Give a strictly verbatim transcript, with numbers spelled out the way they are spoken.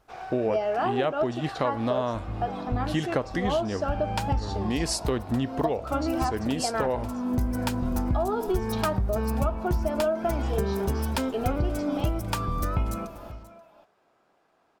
От, і я поїхав на кілька тижнів в місто Дніпро. Це місто...